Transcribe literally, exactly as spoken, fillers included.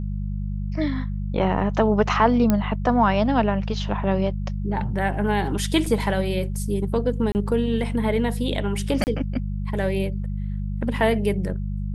يا طب وبتحلي من حتة معينة ولا مالكيش في الحلويات؟ لا، ده انا مشكلتي الحلويات، يعني فوقك من كل اللي احنا هرينا فيه، انا مشكلتي الحلويات. بحب الحلويات جدا.